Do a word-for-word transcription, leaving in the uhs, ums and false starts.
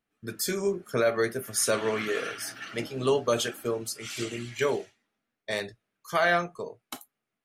The two collaborated for several years, making low-budget films including "Joe" and "Cry Uncle".